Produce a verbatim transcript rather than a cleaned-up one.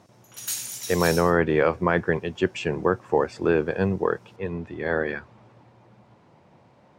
A minority of migrant Egyptian workforce live and work in the area.